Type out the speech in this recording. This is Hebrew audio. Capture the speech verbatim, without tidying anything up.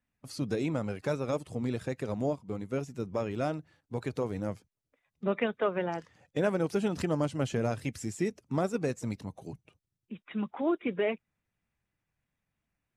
סודאי מהמרכז הרב-תחומי לחקר המוח באוניברסיטת בר אילן. בוקר טוב, עינב. בוקר טוב, אלעד. עינב, אני רוצה שנתחיל ממש מהשאלה הכי בסיסית. מה זה בעצם התמכרות? התמכרות היא בעצם